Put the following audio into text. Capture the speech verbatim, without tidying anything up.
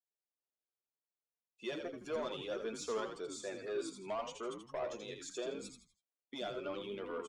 The epic villainy of Insurrectus and his monstrous progeny extends beyond the known universe.